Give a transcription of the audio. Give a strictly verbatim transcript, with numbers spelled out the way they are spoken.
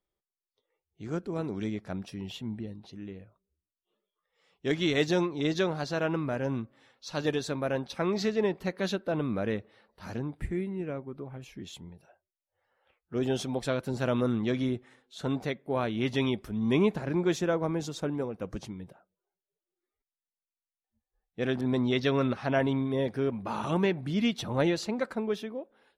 이것 또한 우리에게 감추인 신비한 진리예요. 여기 예정, 예정하사라는 말은 사 절에서 말한 창세전에 택하셨다는 말의 다른 표현이라고도 할 수 있습니다. 로이 존스 목사 같은 사람은 여기 선택과 예정이 분명히 다른 것이라고 하면서 설명을 덧붙입니다. 예를 들면 예정은 하나님의 그 마음에 미리 정하여 생각한 것이고